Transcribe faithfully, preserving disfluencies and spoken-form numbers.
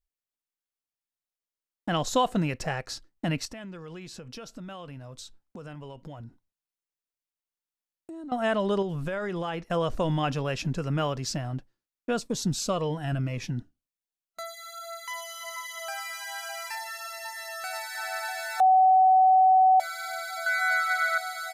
And I'll soften the attacks and extend the release of just the melody notes with envelope one. And I'll add a little very light L F O modulation to the melody sound, just for some subtle animation.